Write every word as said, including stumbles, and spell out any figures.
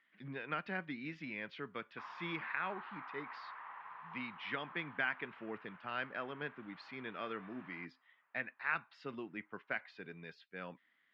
not to have the easy answer, but to see how he takes the jumping back and forth in time element that we've seen in other movies and absolutely perfects it in this film.